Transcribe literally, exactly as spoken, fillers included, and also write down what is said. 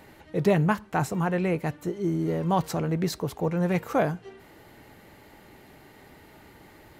Den matta som hade legat i matsalen i Biskopsgården i Växjö.